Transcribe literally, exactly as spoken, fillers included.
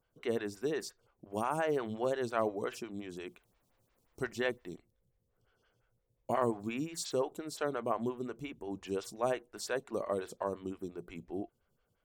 at is this. Why and what is our worship music projecting? Are we so concerned about moving the people, just like the secular artists are moving the people?